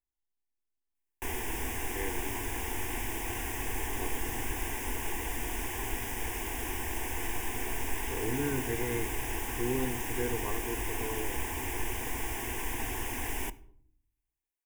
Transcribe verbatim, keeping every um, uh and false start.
오늘 되게 좋은 주제로 말하고 있어서